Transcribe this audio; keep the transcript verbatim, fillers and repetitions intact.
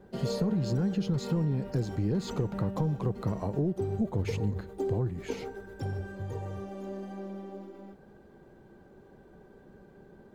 Historii znajdziesz na stronie sbs.com.au ukośnik Polish.